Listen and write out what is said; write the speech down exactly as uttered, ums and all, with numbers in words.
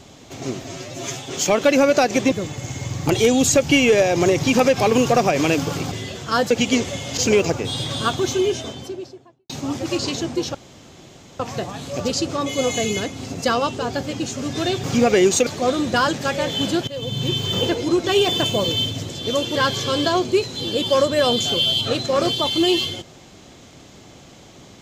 সরকারিভাবে তো আজকের দিন মানে এই উৎসব কি মানে কিভাবে পালন করা হয়, মানে আজ কি কি আকর্ষণীয় থাকে? আকর্ষণীয় সবচেয়ে বেশি থাকে শুরু থেকে শেষ অবধি সবটা, বেশি কম কোনোটাই নয়। যাওয়া পাতা থেকে শুরু করে কিভাবে এই উৎসব করম ডাল কাটার পুজো অবধি এটা পুরোটাই একটা পরব, এবং রাত সন্ধ্যা অবধি এই পরবের অংশ। এই পরব কখনোই